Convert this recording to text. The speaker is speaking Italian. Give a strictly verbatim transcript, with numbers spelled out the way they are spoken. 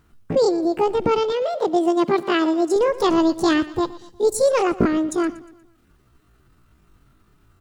Quindi contemporaneamente bisogna portare le ginocchia rannicchiate vicino alla pancia.